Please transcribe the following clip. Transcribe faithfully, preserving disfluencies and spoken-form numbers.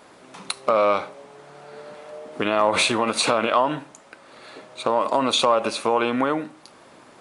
uh, we now obviously want to turn it on. So on the side, this volume wheel,